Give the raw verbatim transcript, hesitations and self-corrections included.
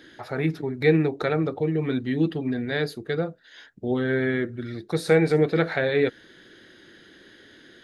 العفاريت والجن والكلام ده كله من البيوت ومن الناس وكده. والقصة يعني زي ما قلت لك حقيقية.